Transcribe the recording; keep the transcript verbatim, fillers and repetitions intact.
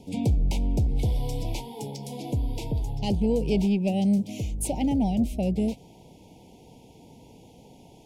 Hallo ihr Lieben, zu einer neuen Folge